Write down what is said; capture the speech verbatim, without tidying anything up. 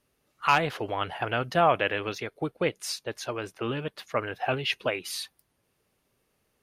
I for one have no doubt that it was your quick wits that saw us delivered from that hellish place.